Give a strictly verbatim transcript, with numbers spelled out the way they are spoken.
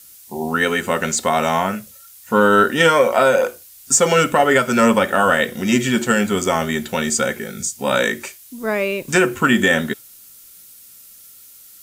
really fucking spot on for, you know, uh, someone who probably got the note of like, all right, we need you to turn into a zombie in twenty seconds. Like, right. Did it pretty damn good.